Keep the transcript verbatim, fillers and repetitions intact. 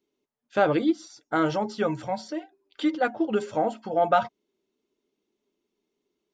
Fabrice, un gentilhomme français, quitte la cour de France pour embarquer